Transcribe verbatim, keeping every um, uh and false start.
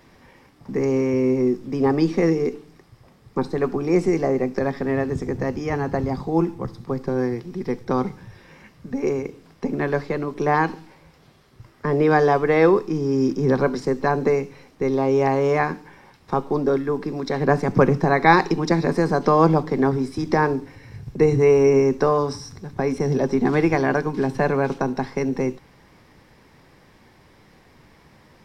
de Dinamige, de Marcelo Pugliese, de la directora general de Secretaría, Natalia Hull, por supuesto del director de Tecnología Nuclear, Aníbal Abreu, y, y del representante de la I A E A, Facundo Luqui. Muchas gracias por estar acá y muchas gracias a todos los que nos visitan desde todos los países de Latinoamérica. La verdad que un placer ver tanta gente.